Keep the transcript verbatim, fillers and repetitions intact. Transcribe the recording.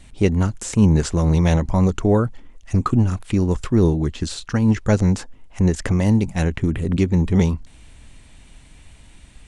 He had not seen this lonely man upon the tour, and could not feel the thrill which his strange presence and his commanding attitude had given to me.